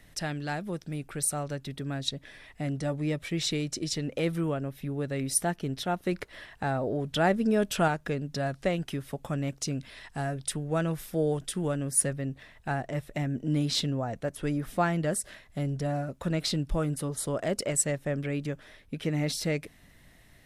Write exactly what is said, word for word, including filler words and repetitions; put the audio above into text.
Time Live with me, Crisalda Dudumashe, and uh, we appreciate each and every one of you, whether you're stuck in traffic uh, or driving your truck, and uh, thank you for connecting uh, to one oh four to one oh seven uh, F M nationwide. That's where you find us, and uh, connection points also at S A F M Radio. You can hashtag